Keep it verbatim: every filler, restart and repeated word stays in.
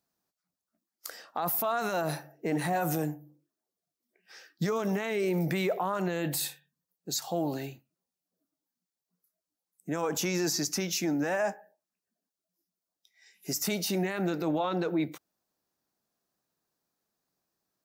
Our Father in heaven, your name be honored as holy. You know what Jesus is teaching them there? He's teaching them that the one that we